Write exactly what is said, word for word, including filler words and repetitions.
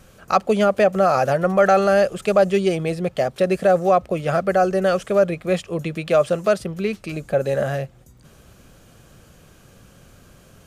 आपको यहाँ पे अपना आधार नंबर डालना है। उसके बाद जो ये इमेज में कैप्चा दिख रहा है वो आपको यहाँ पे डाल देना है। उसके बाद रिक्वेस्ट ओटीपी के ऑप्शन पर सिंपली क्लिक कर देना है।